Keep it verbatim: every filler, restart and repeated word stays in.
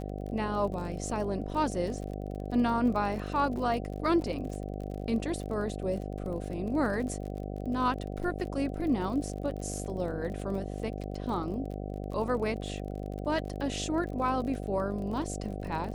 now by silent pauses, anon by hog-like gruntings, interspersed with profane words, not perfectly pronounced but slurred from a thick tongue, over which, but a short while before must have passed